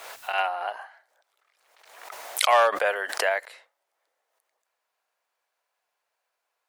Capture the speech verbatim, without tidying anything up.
uh, are a better deck.